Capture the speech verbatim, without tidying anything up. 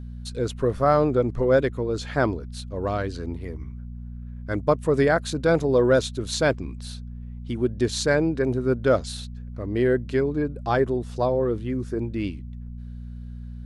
as profound and poetical as Hamlet's arise in him. And but for the accidental arrest of sentence, he would descend into the dust, a mere gilded, idle flower of youth indeed.